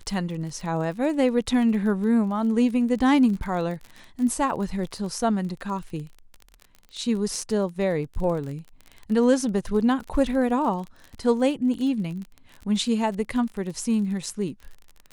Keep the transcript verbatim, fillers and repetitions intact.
tenderness, however, they returned to her room on leaving the dining-parlour, and sat with her till summoned to coffee. She was still very poorly, and Elizabeth would not quit her at all till late in the evening, when she had the comfort of seeing her sleep,